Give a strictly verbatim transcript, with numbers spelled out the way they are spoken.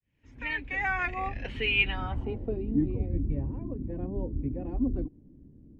¿Qué hago? Sí, no, sí fue bien. ¿Qué hago? ¿Qué carajo? ¿Qué carajo?